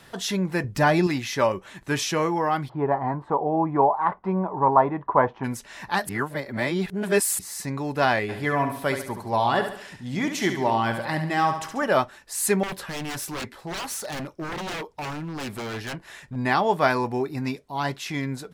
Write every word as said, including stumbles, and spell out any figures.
Watching The Daily Show, the show where I'm here to answer all your acting-related questions at me every single day here on Facebook Live, YouTube Live, and now Twitter simultaneously, plus an audio-only version now available in the iTunes